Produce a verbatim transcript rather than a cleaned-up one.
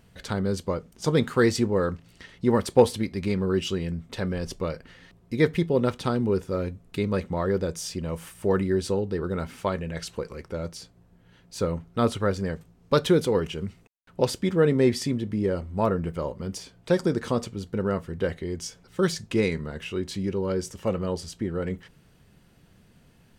time is, but something crazy where you weren't supposed to beat the game originally in ten minutes, but you give people enough time with a game like Mario that's, you know, forty years old, they were going to find an exploit like that. So, not surprising there. But to its origin, while speedrunning may seem to be a modern development, technically the concept has been around for decades. The first game, actually, to utilize the fundamentals of speedrunning